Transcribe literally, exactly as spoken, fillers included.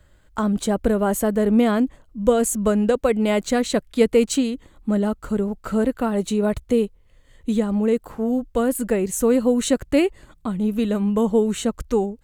आमच्या प्रवासादरम्यान बस बंद पडण्याच्या शक्यतेची मला खरोखर काळजी वाटते. यामुळे खूपच गैरसोय होऊ शकते आणि विलंब होऊ शकतो.